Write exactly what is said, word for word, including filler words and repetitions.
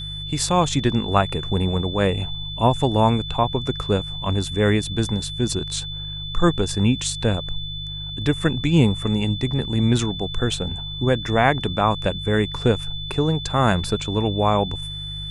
He saw she didn't like it when he went away, off along the top of the cliff on his various business visits, purpose in each step, a different being from the indignantly miserable person who had dragged about that very cliff, killing time such a little while before.